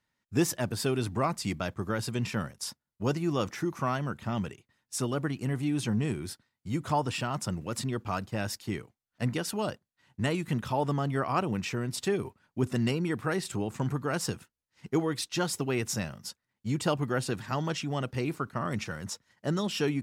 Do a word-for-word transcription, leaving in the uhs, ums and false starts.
This episode is brought to you by Progressive Insurance. Whether you love true crime or comedy, celebrity interviews or news, you call the shots on what's in your podcast queue. And guess what? Now you can call them on your auto insurance too with the Name Your Price tool from Progressive. It works just the way it sounds. You tell Progressive how much you want to pay for car insurance, and they'll show you